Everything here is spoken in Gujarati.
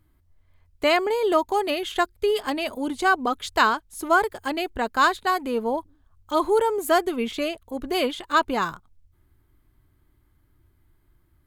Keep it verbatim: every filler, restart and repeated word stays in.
તેમણે લોકોને શક્તિ અને ઊર્જા બક્ષતા સ્વર્ગ અને પ્રકાશના દેવો અહુરમઝદ વિશે ઉપદેશ આપ્યા.